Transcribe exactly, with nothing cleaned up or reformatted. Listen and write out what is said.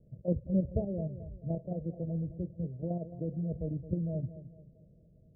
ośmieszając nakazy komunistycznych władz godzinę policyjną,